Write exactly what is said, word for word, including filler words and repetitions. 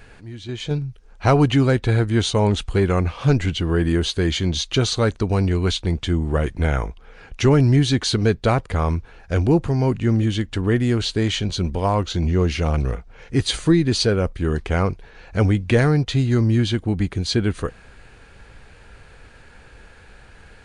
Musician, how would you like to have your songs played on hundreds of radio stations just like the one you're listening to right now? Join music submit dot com and we'll promote your music to radio stations and blogs in your genre. It's free to set up your account, and we guarantee your music will be considered for